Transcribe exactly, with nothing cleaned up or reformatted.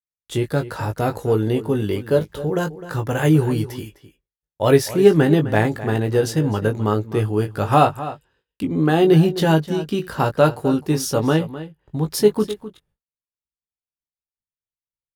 बच्चे का खाता खोलने को लेकर थोड़ा घबराई हुई थी और इसलिए मैंने बैंक मैनेजर से मदद मांगते हुए कहा कि मैं नहीं चाहती कि खाता खोलते समय मुझसे कुछ